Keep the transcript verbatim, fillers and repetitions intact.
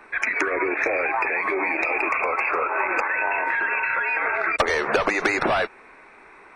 Bravo five, Tango United Foxtrot. Okay, W B five.